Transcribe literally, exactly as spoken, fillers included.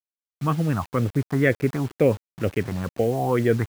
más o menos, cuando fuiste allá, ¿qué te gustó? Los que tenían pollos de